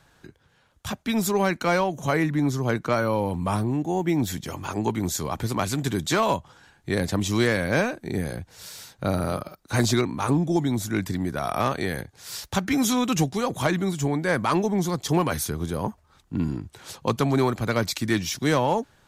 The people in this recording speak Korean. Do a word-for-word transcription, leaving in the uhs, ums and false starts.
팥빙수로 할까요? 과일빙수로 할까요? 망고빙수죠. 망고빙수. 앞에서 말씀드렸죠? 예, 잠시 후에, 예, 아, 간식을 망고빙수를 드립니다. 예. 팥빙수도 좋고요. 과일빙수 좋은데, 망고빙수가 정말 맛있어요. 그죠? 음, 어떤 분이 오늘 받아갈지 기대해 주시고요.